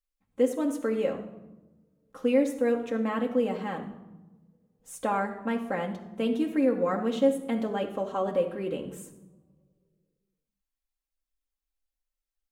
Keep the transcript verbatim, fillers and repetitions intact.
This one's for you. Clears throat dramatically ahem. Star, my friend, thank you for your warm wishes and delightful holiday greetings.